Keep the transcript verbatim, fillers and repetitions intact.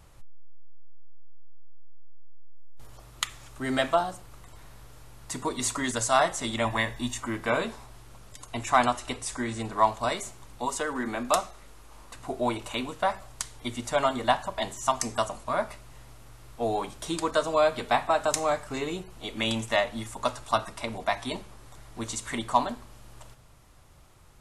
Remember to put your screws aside so you know where each screw goes, and try not to get the screws in the wrong place. Also remember to put all your cables back. If you turn on your laptop and something doesn't work, or your keyboard doesn't work, your backlight doesn't work clearly, it means that you forgot to plug the cable back in, which is pretty common.